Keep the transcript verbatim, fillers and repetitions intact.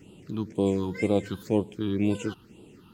După operațiul foarte multe